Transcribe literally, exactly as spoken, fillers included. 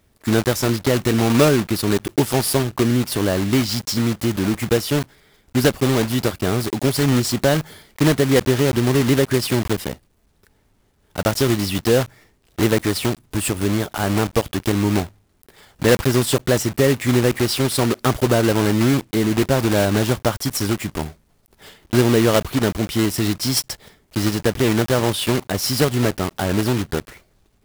Qu'une intersyndicale tellement molle que son être offensant communique sur la légitimité de l'occupation, nous apprenons à dix-huit heures quinze au conseil municipal que Nathalie Appéré a demandé l'évacuation au préfet. À partir de dix-huit heures, l'évacuation peut survenir à n'importe quel moment. Mais la présence sur place est telle qu'une évacuation semble improbable avant la nuit et le départ de la majeure partie de ses occupants. Nous avons d'ailleurs appris d'un pompier cégétiste qu'ils étaient appelés à une intervention à six heures du matin à la Maison du Peuple.